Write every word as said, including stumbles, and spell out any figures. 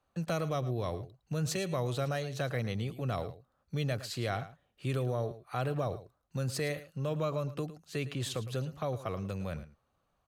Centre बाबूआव मोनसे बावजानाय जागायनायनि उनाव, मीनाक्षीआ हिर'आव आरोबाव मोनसे नवागन्तुक जैकी श्र'फजों फाव खालामदोंमोन।